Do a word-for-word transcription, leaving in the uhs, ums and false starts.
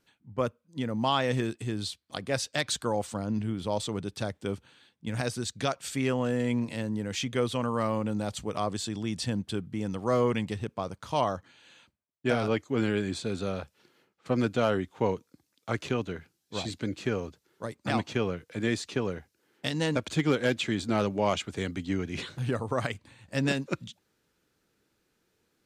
But, you know, Maya, his, his I guess, ex-girlfriend, who's also a detective, you know, has this gut feeling and, you know, she goes on her own, and that's what obviously leads him to be in the road and get hit by the car. Yeah, uh, like when he says, uh, from the diary, quote, I killed her. Right. She's been killed. Right. I'm now, a killer, an ace killer. And then that particular entry is not awash with ambiguity. You're right. And then